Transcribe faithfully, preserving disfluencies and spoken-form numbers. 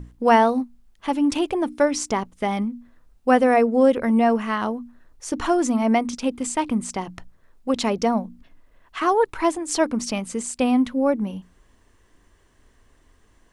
Well, having taken the first step then, whether I would or know how, supposing I meant to take the second step, which I don't, how would present circumstances stand toward me?